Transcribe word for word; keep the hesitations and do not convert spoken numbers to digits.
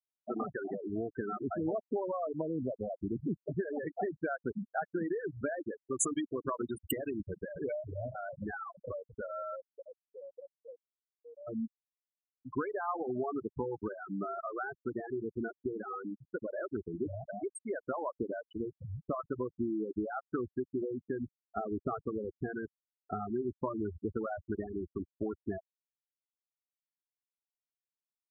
I'm not going to get walking up. It's what's going on? Money that happy. Yeah, exactly. Actually, it is Vegas, so some people are probably just getting to bed yeah, yeah. Uh, now. But uh, um, Great Hour One of the program, uh, Arash Madani with an update on just about everything. Yeah. It's C F L update actually. We talked about the uh, the Astros situation. Uh, we talked a little tennis. Um, it was fun with, with Arash Madani from Sportsnet.